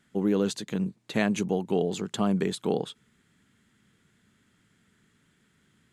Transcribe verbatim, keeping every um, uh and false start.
realistic and tangible goals or time-based goals.